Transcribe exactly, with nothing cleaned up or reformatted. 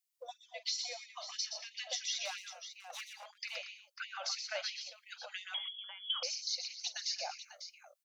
la connexió amb les entitats socials i en concret en el seu règim econòmic és circumstancial.